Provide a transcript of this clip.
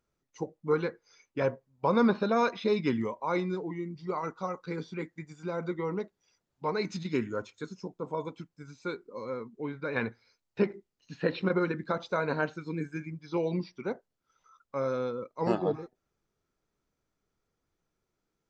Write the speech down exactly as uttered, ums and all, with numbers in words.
Çok böyle yani bana mesela şey geliyor. Aynı oyuncuyu arka arkaya sürekli dizilerde görmek bana itici geliyor açıkçası. Çok da fazla Türk dizisi e, o yüzden yani tek seçme böyle birkaç tane her sezon izlediğim dizi olmuştur hep. E, ama Aha. böyle